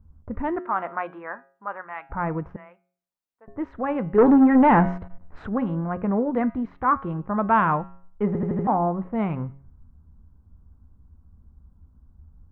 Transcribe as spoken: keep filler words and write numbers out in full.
Depend upon it, my dear, Mother Magpie would say, that this way of building your nest, swinging like an old empty stocking from a bough, is all the thing.